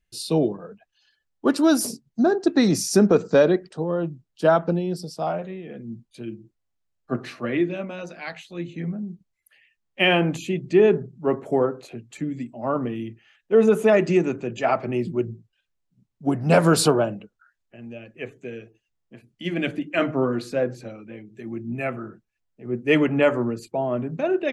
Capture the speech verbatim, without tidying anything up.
sword, which was meant to be sympathetic toward Japanese society and to portray them as actually human. And she did report to, to the army. There was this idea that the Japanese would would never surrender, and that if the if, even if the emperor said so, they they would never they would they would never respond. And Benedict